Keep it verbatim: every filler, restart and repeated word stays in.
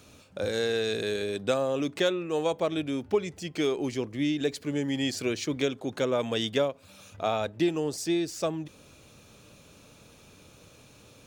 Euh, dans lequel on va parler de politique aujourd'hui. L'ex-premier ministre Choguel Kokala Maïga a dénoncé samedi